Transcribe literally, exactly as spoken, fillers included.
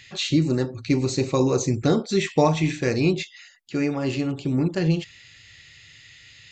ativo, né? Porque você falou assim tantos esportes diferentes que eu imagino que muita gente